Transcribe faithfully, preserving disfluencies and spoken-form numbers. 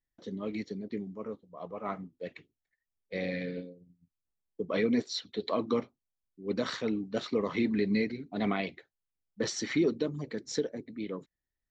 ان واجهه النادي من بره تبقى عباره عن باكت، آه، تبقى يونتس وتتأجر ودخل دخل رهيب للنادي، انا معاك. بس في قدامها كانت سرقه كبيره،